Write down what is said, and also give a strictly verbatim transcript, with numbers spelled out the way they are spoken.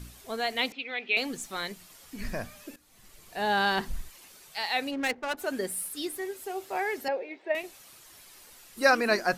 Well, that nineteen-run game was fun. uh, I mean, my thoughts on the season so far, is that what you're saying? Yeah, I mean, I, I